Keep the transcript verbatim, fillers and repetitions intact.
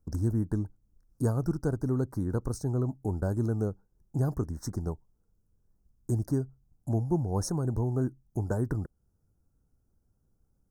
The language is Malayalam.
പുതിയ വീട്ടിൽ യാതൊരു തരത്തിലുള്ള കീടപ്രശ്നങ്ങളും ഉണ്ടാകില്ലെന്ന് ഞാൻ പ്രതീക്ഷിക്കുന്നു. എനിക്ക് മുമ്പ് മോശം അനുഭവങ്ങൾ ഉണ്ടായിട്ടുണ്ട്.